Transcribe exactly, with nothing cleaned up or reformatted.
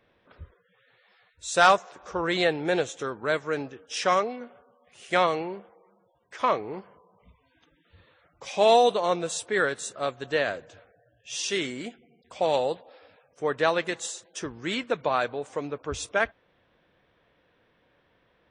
South Korean Minister Reverend Chung Hyung Kung called on the spirits of the dead. She called for delegates to read the Bible from the perspective